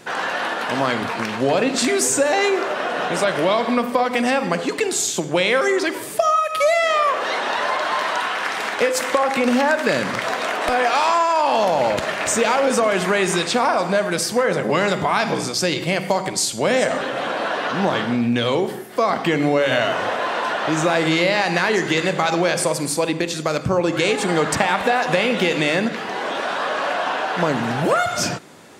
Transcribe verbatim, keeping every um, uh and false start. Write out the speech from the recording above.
I'm like, what did you say? He's like, welcome to fucking heaven. I'm like, you can swear? He's like, fuck yeah. It's fucking heaven. Like, oh. See, I was always raised as a child never to swear. He's like, where in the Bible does it say you can't fucking swear? I'm like, no fucking where. He's like, yeah, now you're getting it. By the way, I saw some slutty bitches by the pearly gates. You're gonna go tap that? They ain't getting in. I'm like, what?